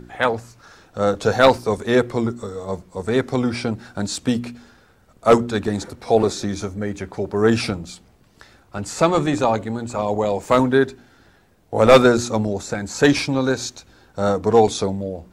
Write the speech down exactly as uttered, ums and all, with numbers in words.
health, uh, to health of air, of, of air pollution and speak out against the policies of major corporations. And some of these arguments are well-founded, while others are more sensationalist, uh, but also more